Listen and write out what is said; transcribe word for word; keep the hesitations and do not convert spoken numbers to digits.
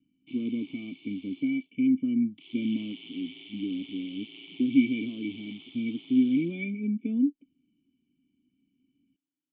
RoboCop, things like that, came from Denmark or Europe, where, where he had already had kind of a career anyway in film.